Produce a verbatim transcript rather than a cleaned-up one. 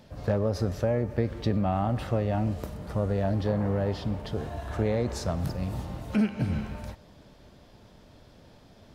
There was a very big demand for young, for the young generation to create something.